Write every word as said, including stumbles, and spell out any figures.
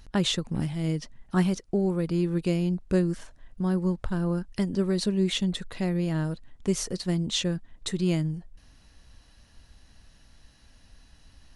I shook my head. I had already regained both my willpower and the resolution to carry out this adventure to the end.